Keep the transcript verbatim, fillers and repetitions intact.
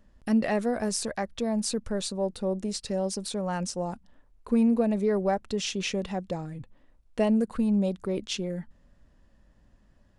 And ever as Sir Ector and Sir Percival told these tales of Sir Launcelot, Queen Guinevere wept as she should have died. Then the queen made great cheer.